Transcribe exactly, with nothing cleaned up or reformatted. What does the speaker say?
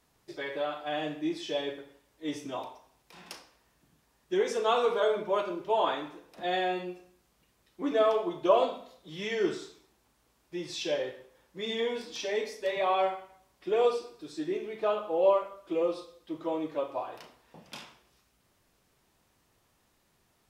is better and this shape is not. There is another very important point, and we know we don't use this shape. We use shapes they are close to cylindrical or close to conical pipe.